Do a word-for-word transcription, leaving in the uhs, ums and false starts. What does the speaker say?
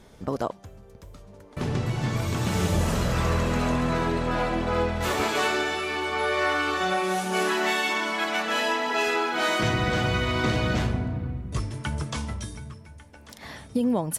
報道。英皇